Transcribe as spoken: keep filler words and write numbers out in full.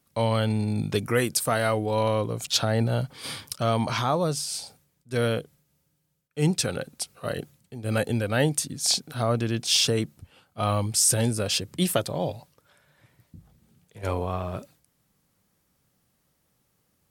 on the Great Firewall of China. Um, how was the internet, right, in the in the nineties? How did it shape um, censorship, if at all? You know, uh,